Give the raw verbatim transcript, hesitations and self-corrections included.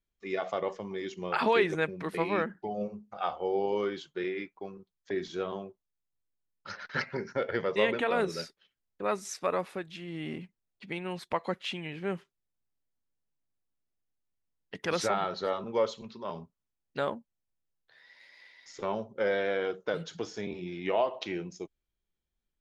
E a farofa mesmo. Arroz, né? Por favor. Bacon, arroz, bacon, feijão. Vai Tem aquelas, né? aquelas farofas de... que vem nos pacotinhos, viu? Aquelas já, são... já não gosto muito, não. Não? São, é, tá, tipo assim, nhoque, não sei.